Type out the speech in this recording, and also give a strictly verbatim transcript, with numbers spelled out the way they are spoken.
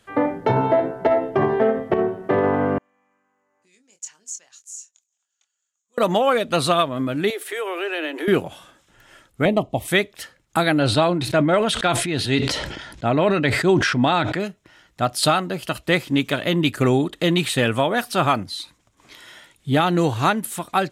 Goedemorgen, daar samen. Mijn lief Führerinnen en Führer. Wenn er perfekt aan de sound der Möllerskaffie zit, dan laat het goed smaken dat zandig der techniker en die kloot en ik zelf werd ze Hans. Ja, nu hand voor al